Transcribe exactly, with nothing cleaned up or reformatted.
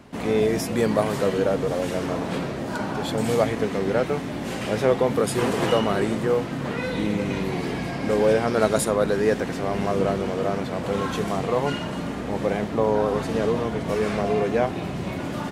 que es bien bajo el carbohidrato, la verdad, hermano. Entonces es muy bajito el carbohidrato. A veces lo compro así un poquito amarillo y lo voy dejando en la casa varios días hasta que se van madurando, madurando, se van poniendo un chin más rojo. Como por ejemplo, voy a enseñar uno que está bien maduro ya.